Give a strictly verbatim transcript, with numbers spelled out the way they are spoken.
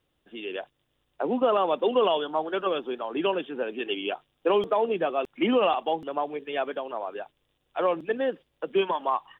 ရှိတယ်ဗျအခုကာလမှာသုံးဒေါ်လာမြန်မာငွေနဲ့တွက်မယ်ဆိုရင်တော့လေးဒေါ်လာရှစ်ဆယ်ဖြစ်နေပြီဗျကျွန်တော်တောင်းနေတာကလေးဒေါ်လာအပေါင်းမြန်မာငွေနှစ်ရာပဲတောင်းတာပါဗျအဲ့တော့နှစ်နှစ်အတွင်းမှာမှ